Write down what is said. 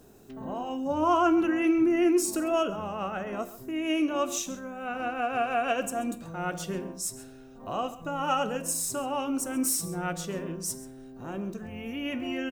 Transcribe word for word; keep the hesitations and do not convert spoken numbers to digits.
A wandering minstrel I, a thing of shreds and patches, of ballads, songs, and snatches, and dreamy